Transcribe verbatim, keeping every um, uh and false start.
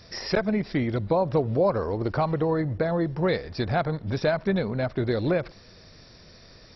seventy feet above the water over the Commodore Barry Bridge. It happened this afternoon after their lift